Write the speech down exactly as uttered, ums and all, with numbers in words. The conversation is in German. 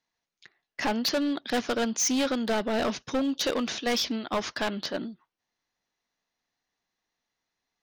Kanten referenzieren dabei auf Punkte und Flächen auf Kanten.